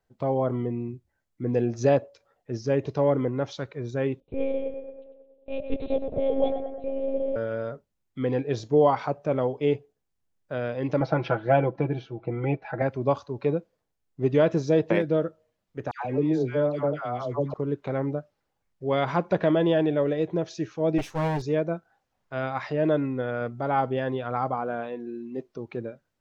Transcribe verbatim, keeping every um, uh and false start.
تطور من من الذات، ازاي تطور من نفسك، ازاي من الاسبوع حتى لو ايه آه انت مثلا شغال وبتدرس وكميه حاجات وضغط وكده، فيديوهات ازاي تقدر بتعلمني ازاي اظبط كل الكلام ده. وحتى كمان يعني لو لقيت نفسي فاضي شويه زياده آه احيانا آه بلعب يعني العاب على النت وكده.